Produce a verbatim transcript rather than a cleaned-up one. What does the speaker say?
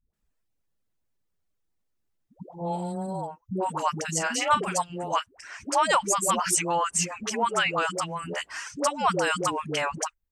어 그럴 것 같아요. 제가 시간별 정보가 전혀 없었어 가지고 지금 기본적인 거 여쭤보는데 조금만 더 여쭤볼게요.